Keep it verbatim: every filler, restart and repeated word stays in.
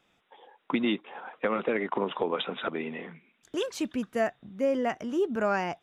Quindi è una terra che conosco abbastanza bene. L'incipit del libro è: